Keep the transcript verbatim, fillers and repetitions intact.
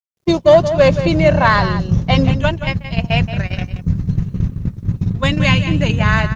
you go to a funeral and you don't have a head wrap, when we are in the yard,